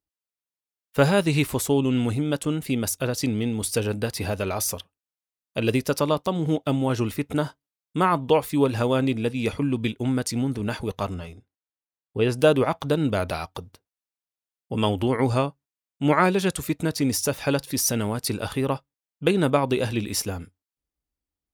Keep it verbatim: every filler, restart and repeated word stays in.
فهذه فصول مهمة في مسألة من مستجدات هذا العصر الذي تتلاطمه أمواج الفتنة مع الضعف والهوان الذي يحل بالأمة منذ نحو قرنين ويزداد عقدا بعد عقد، وموضوعها معالجة فتنة استفحلت في السنوات الأخيرة بين بعض أهل الإسلام،